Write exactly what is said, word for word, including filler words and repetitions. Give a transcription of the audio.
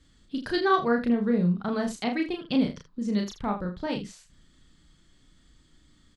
He could not work in a room unless everything in it was in its proper place.